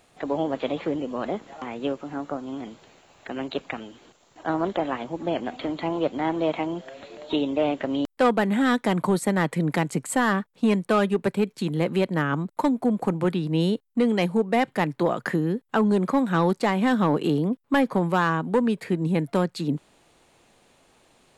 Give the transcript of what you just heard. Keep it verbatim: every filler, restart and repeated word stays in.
กระบอกว่าจะได้คืนหรือบ่เด้อหลายอยู่พวกเขาก็ยังเงินกำลังเก็บกำเอามันก็หลายรูปแบบเนาะทั้งทั้งเวียดนามได้ทั้งจีนได้ก็มีต่อบัญหาการโฆษณาถึงการศึกษาเฮียนต่ออยู่ประเทศจีนและเวียดนามของกลุ่มคนบ่ดีนี้หนึ่งในรูปแบบการตัวคือเอาเงินของเฮาจ่ายให้เฮาเองหมายความว่าบ่มีทุนเฮียนต่อจีน